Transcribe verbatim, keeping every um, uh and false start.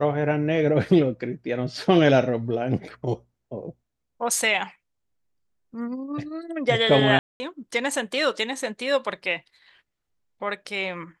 arroz eran negros y los cristianos son el arroz blanco. O sea, mm, ya, Es ya, ya, como ya. Sí, tiene sentido, tiene sentido porque, porque